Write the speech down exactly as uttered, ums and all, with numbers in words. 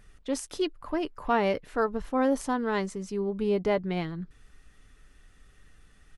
Just keep quite quiet, for before the sun rises you will be a dead man."